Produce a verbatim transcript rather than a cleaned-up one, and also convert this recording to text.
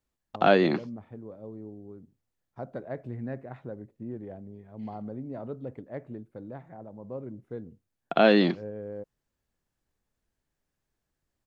اه ايوه. واللمة حلوة قوي، وحتى الأكل هناك أحلى بكتير. يعني هم عمالين يعرض لك الأكل الفلاحي على مدار الفيلم. ايوه. آه،